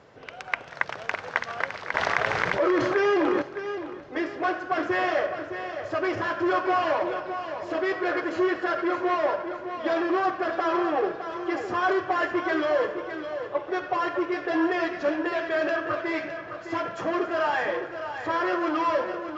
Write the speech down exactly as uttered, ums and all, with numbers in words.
और उस दिन इस मंच पर से सभी साथियों को, सभी प्रगतिशील साथियों को यह अनुरोध करता हूं कि सारी पार्टी के लोग अपने पार्टी के डंडे, झंडे, बैनर, प्रतीक सब छोड़कर आए। सारे वो लोग